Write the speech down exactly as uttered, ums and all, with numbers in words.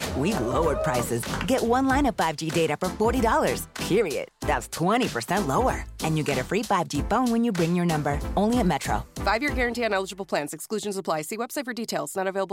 We've lowered prices. Get one line of five G data for forty dollars, period. That's twenty percent lower. And you get a free five G phone when you bring your number. Only at Metro. Five-year guarantee on eligible plans. Exclusions apply. See website for details. Not available.